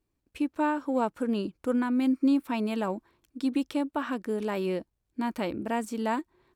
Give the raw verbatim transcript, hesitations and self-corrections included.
फिफा हौवाफोरनि टुर्नामेन्टनि फाइनेलाव गिबिखेब बाहागो लायो, नाथाय ब्राजिलआ